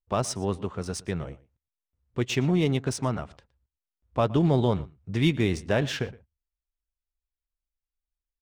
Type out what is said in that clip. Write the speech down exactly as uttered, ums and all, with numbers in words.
пас воздуха за спиной. «Почему я не космонавт?» – подумал он, двигаясь дальше.